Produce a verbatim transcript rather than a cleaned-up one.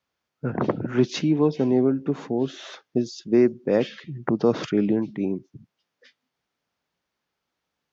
Ritchie was unable to force his way back into the Australian team.